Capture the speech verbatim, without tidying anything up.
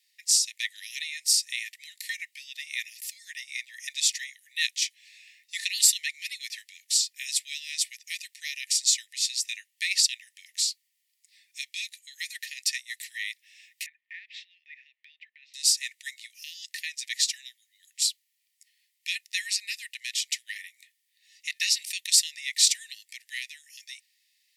It's a bigger audience and more credibility and authority in your industry or niche. You can also make money with your books, as well as with other products and services that are based on your books. A book or other content you create can absolutely help build your business and bring you all kinds of external rewards. But there is another dimension to writing. It doesn't focus on the external, but rather on the